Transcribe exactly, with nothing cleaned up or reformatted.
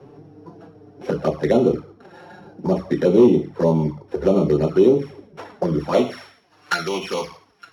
Self-propaganda must be away from the flammable materials on the bikes and also